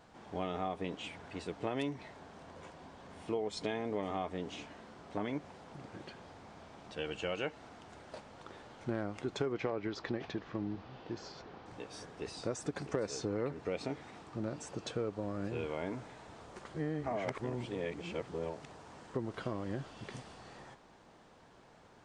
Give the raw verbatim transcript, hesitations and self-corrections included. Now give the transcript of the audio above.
one and a half inch piece of plumbing, floor stand, one and a half inch plumbing, right. Turbocharger. Now the turbocharger is connected from this. Yes, this. That's the compressor. The compressor. And that's the turbine. Turbine. Yeah, power from the air shaft wheel. From a car, yeah. Okay.